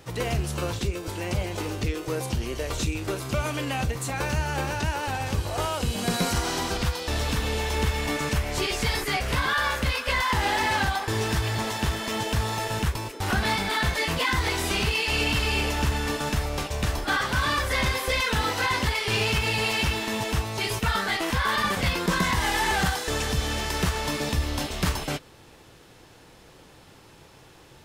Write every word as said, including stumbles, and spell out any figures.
Dance for she was landing. It was clear that she was from another time. Oh no, she's just a cosmic girl from another galaxy. My heart's at zero gravity. She's from a cosmic world.